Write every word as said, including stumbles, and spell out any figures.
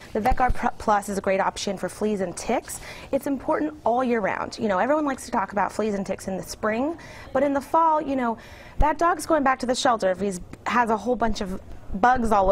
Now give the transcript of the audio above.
The VetGuard Plus is a great option for fleas and ticks. It's important all year round. You know, everyone likes to talk about fleas and ticks in the spring, but in the fall, you know, that dog's going back to the shelter if he has a whole bunch of bugs all over.